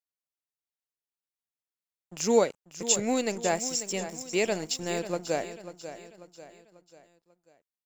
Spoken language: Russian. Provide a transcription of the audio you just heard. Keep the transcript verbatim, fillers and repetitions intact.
джой почему иногда ассистенты сбера начинают лагать